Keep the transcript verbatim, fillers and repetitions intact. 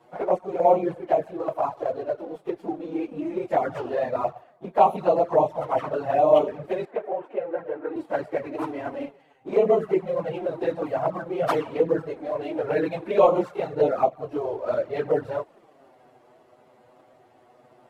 हमारे पास कोई और यूएसबी टाइप सी वाला फास्ट चार्जर है तो उसके थ्रू भी ये इजीली चार्ज हो जाएगा। ये काफी ज्यादा क्रॉस कंपैटिबल है और इन्फिनिक्स के फोन्स के अंदर जनरली इस प्राइस कैटेगरी में हमें ईयरबड्स देखने को नहीं मिलते, तो यहाँ पर भी हमें ईयरबड्स देखने को नहीं मिल रहे, लेकिन प्री ऑर्डर्स के अंदर आपको जो ईयरबड्स हैं